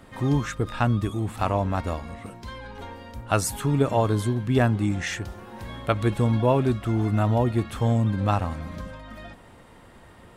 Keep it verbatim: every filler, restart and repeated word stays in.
گوش به پند او فرا مدار. از طول آرزو بیندیش و به دنبال دورنمای تند مران.